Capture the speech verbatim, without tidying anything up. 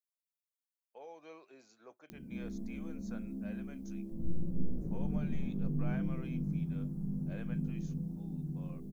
Oakville is located near Stevenson Elementary, formerly a primary feeder elementary school for